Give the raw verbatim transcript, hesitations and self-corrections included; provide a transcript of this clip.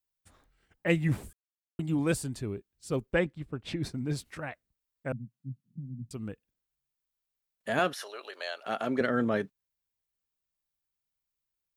and you when you listen to it. So thank you for choosing this track. Submit. Absolutely, man. I- I'm gonna earn my